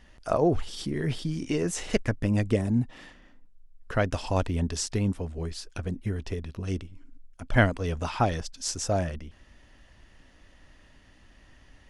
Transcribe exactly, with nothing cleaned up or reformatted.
"Oh, here he is hiccuping again," cried the haughty and disdainful voice of an irritated lady, apparently of the highest society.